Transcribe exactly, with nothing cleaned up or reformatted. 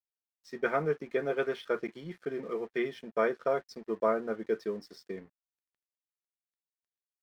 Sie behandelt die generelle Strategie für den europäischen Beitrag zum globalen Navigationssystem.